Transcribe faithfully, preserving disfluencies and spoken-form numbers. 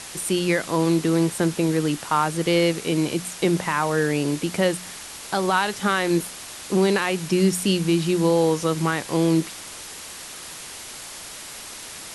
see your own doing something really positive, and it's empowering because a lot of times when I do see visuals of my own